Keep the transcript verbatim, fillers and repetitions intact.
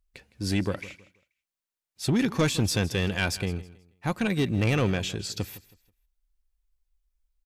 ZBrush. So we had a question sent in asking, how can I get nano meshes to f